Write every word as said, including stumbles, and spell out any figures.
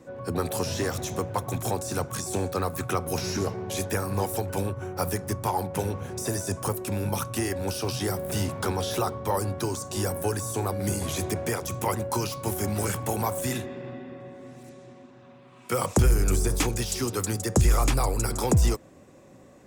Et même trop cher, tu peux pas comprendre si la prison t'en a vu que la brochure. J'étais un enfant bon, avec des parents bons. C'est les épreuves qui m'ont marqué, m'ont changé à vie. Comme un schlag par une dose qui a volé son ami. J'étais perdu par une cause, je pouvais mourir pour ma ville. Peu à peu, nous étions des chiots devenus des piranhas. On a grandi